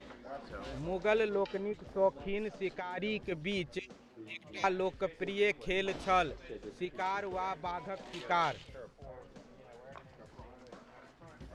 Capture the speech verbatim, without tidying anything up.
मुगल लोकनिक शौकीन शिकारीक बीच एकटा लोकप्रिय खेल छल शिकार वा बाघक शिकार।